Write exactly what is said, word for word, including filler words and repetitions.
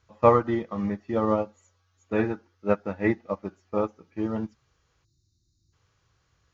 Authority on Meteorites stated that the date of its first appearance